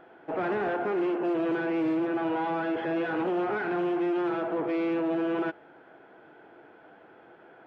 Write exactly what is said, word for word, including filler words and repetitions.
فلا تملكون من الله شيئا هو أعلم بما تفيضون